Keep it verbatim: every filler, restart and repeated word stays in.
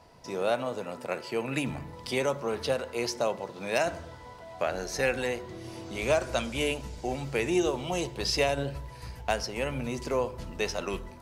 Ciudadanos de nuestra región Lima, quiero aprovechar esta oportunidad para hacerle llegar también un pedido muy especial al señor ministro de Salud.